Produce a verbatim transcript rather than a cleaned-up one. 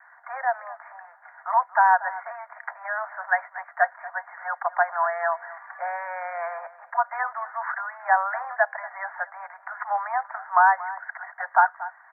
Lotada, cheia de crianças na expectativa de ver o Papai Noel, é, e podendo usufruir, além da presença dele, dos momentos mágicos que o espetáculo